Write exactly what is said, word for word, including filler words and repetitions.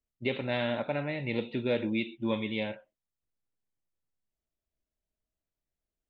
Dia pernah apa namanya nilep juga duit dua miliar.